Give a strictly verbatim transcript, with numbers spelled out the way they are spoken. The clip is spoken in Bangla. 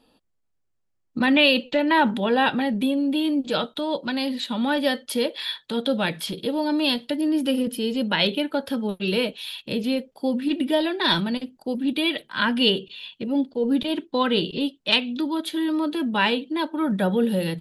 মানে এটা না বলা, মানে দিন দিন যত মানে সময় যাচ্ছে তত বাড়ছে। এবং আমি একটা জিনিস দেখেছি, এই যে বাইকের কথা বললে, এই যে কোভিড গেল না, মানে কোভিডের আগে এবং কোভিডের পরে এই এক দু বছরের মধ্যে বাইক না পুরো ডাবল হয়ে গেছে।